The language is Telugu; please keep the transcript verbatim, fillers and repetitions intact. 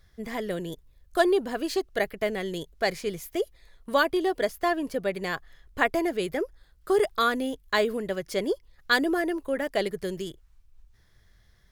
ధలోని కొన్ని భవిష్యత్ ప్రకటనల్ని పరిశీలిస్తే వాటిలో ప్రస్తావించబడిన పఠణ వేదం ఖుర్ ఆనే అయి ఉండవచ్చని అనుమానం కూడా కలుగుతుంది.